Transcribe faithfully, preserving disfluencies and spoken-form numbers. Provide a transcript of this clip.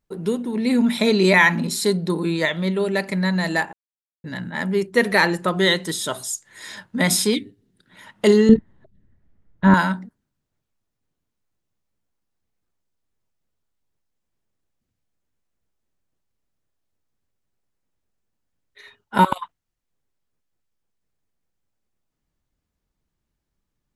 دول وليهم حيل يعني يشدوا ويعملوا، لكن انا لا. انا بترجع لطبيعة الشخص. ماشي. ال... آه. آه.